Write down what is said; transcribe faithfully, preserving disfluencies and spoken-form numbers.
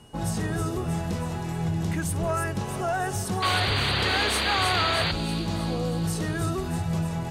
Two, cause one plus one does not